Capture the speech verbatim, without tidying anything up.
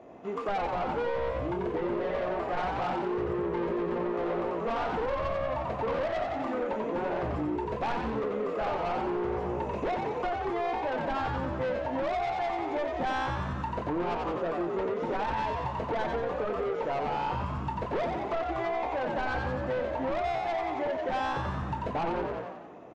de Salvador, ele é o cavaleiro voador, sou eu filho de grande, daqui de Salvador. Esse sangue encantado desse homem deixar, uma força dos orixás que abençoe deixa lá. Esse sangue encantado desse homem deixar,